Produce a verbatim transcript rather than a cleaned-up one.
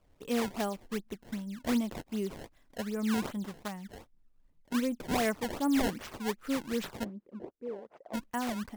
ill health was the king an excuse of your mission to France, and retire for some months to recruit your strength of spirit and talent